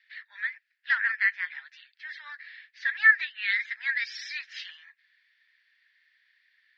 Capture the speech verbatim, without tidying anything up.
我们要让大家了解，就是说什么样的人，什么样的事情